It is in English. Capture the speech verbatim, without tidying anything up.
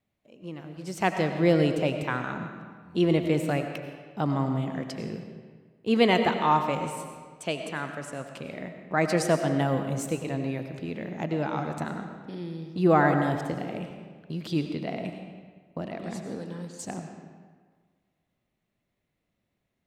you know, you just have to really take time, even if it's like a moment or two. Even at the office, take time for self-care. Write yourself a note and stick it under your computer. I do it all the time. Mm. You are enough today. You cute today. Whatever. That's really nice. So.